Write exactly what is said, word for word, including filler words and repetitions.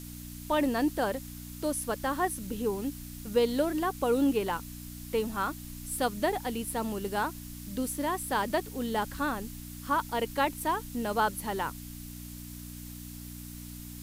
पण नंतर तो स्वतःच भिऊन वेल्लोरला पळून गेला, तेव्हा सफदर अलीचा मुलगा दुसरा सादतउल्लाखान हा अर्काटचा नवाब झाला.